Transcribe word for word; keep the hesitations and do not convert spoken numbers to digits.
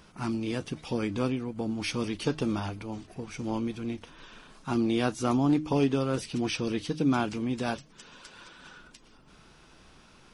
امنیت پایداری رو با مشارکت مردم. خب شما میدونید امنیت زمانی پایدار است که مشارکت مردمی در